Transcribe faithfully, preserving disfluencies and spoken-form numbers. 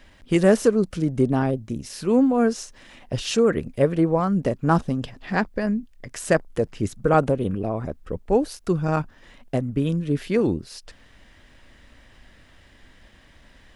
He resolutely denied these rumors, assuring everyone that nothing had happened except that his brother-in-law had proposed to her and been refused.